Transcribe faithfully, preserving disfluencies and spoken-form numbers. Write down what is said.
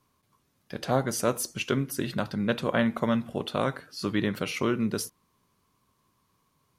Der Tagessatz bestimmt sich nach dem Nettoeinkommen pro Tag sowie dem Verschulden des